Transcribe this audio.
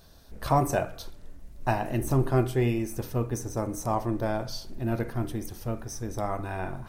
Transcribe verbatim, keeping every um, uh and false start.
concept. Uh, in some countries, the focus is on sovereign debt. In other countries, the focus is on uh,